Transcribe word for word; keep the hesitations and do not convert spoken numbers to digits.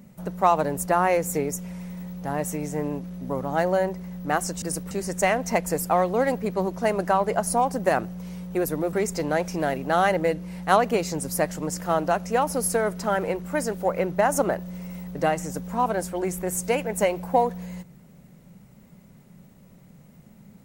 The Providence Diocese, dioceses in Rhode Island, Massachusetts, and Texas are alerting people who claim Ugalde assaulted them. He was removed priest in nineteen ninety-nine amid allegations of sexual misconduct. He also served time in prison for embezzlement. The Diocese of Providence released this statement saying, quote,